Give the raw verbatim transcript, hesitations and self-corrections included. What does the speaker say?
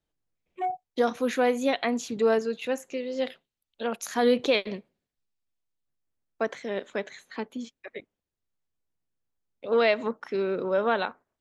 Genre, faut choisir un type d'oiseau, tu vois ce que je veux dire? Genre, tu seras lequel? Faut être, faut être stratégique avec. Ouais, faut que... Ouais, voilà.